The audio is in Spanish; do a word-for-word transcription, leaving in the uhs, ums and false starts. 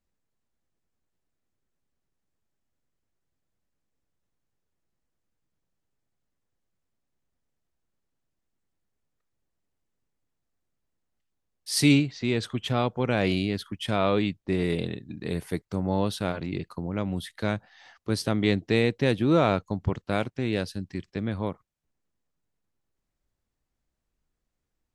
Sí, sí, he escuchado por ahí, he escuchado y del efecto Mozart y de cómo la música pues también te, te ayuda a comportarte y a sentirte mejor.